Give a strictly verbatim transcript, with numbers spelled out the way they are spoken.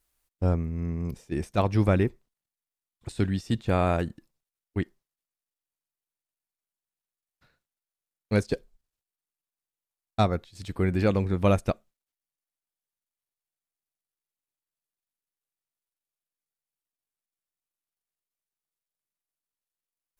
Euh, c'est Stardew Valley. Celui-ci, tu as... Oui. Ouais, tu as... Ah bah tu, si tu connais déjà, donc voilà, Star...